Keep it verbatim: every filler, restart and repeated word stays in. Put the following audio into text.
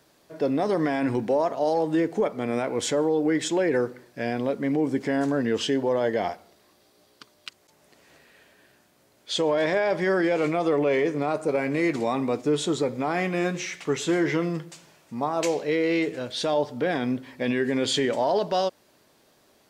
Another man who bought all of the equipment, and that was several weeks later, and let me move the camera and you'll see what I got. So I have here yet another lathe, not that I need one, but this is a nine inch precision Model A uh, South Bend, and you're going to see all about